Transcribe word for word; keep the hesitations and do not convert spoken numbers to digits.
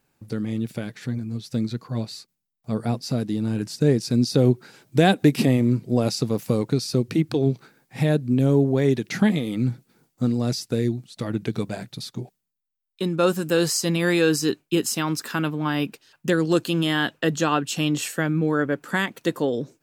their manufacturing and those things across or outside the United States. And so that became less of a focus. So people had no way to train unless they started to go back to school. In both of those scenarios, it, it sounds kind of like they're looking at a job change from more of a practical